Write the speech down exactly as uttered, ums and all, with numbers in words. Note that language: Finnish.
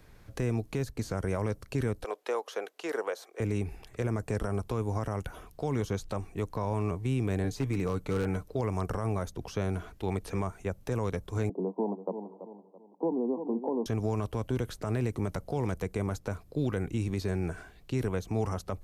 Teemu Keskisarja, olet kirjoittanut teoksen Kirves, eli elämäkerran Toivo Harald Koljosesta, joka on viimeinen siviilioikeuden kuolemanrangaistukseen tuomitsema ja teloitettu henkilö Suomessa. Tuomio johtui Koljosen vuonna tuhatyhdeksänsataaneljäkymmentäkolme tekemästä kuuden ihmisen kirvesmurhasta.